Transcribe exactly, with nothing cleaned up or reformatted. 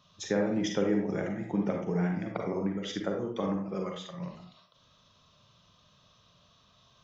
Llicenciada en Història Moderna i Contemporània per la Universitat Autònoma de Barcelona.